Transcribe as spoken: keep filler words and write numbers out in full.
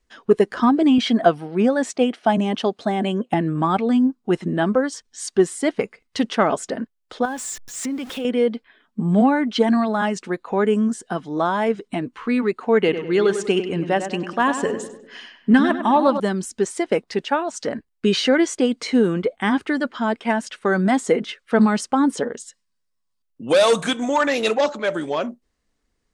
With a combination of real estate financial planning and modeling with numbers specific to Charleston, plus syndicated, more generalized recordings of live and pre-recorded real estate investing classes, not all of them specific to Charleston. Be sure to stay tuned after the podcast for a message from our sponsors. Well, good morning and welcome, everyone.